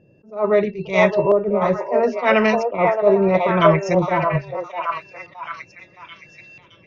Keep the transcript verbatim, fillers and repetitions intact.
already began to organize tennis tournaments while studying economics in Ghana.